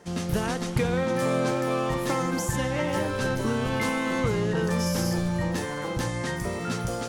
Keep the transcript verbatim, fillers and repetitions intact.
That girl from Saint Louis.